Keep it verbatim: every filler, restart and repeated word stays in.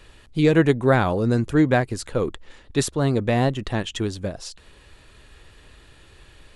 He uttered a growl and then threw back his coat, displaying a badge attached to his vest.